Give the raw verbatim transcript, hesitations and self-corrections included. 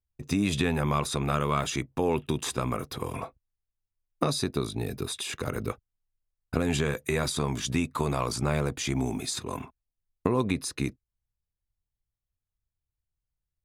Týždeň a mal som na rováši pol tucta mŕtvol. Asi to znie dosť škaredo. Lenže ja som vždy konal s najlepším úmyslom. Logicky